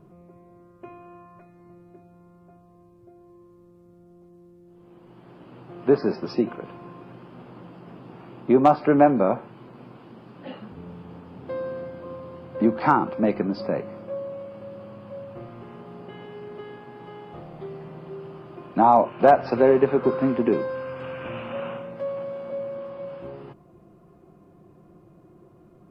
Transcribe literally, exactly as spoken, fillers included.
This is the secret. You must remember, you can't make a mistake. Now, that's a very difficult thing to do.